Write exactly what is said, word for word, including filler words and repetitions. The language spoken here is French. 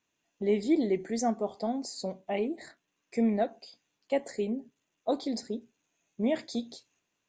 Les villes les plus importantes sont Ayr, Cumnock, Catrine, Ochiltree, Muirkirk,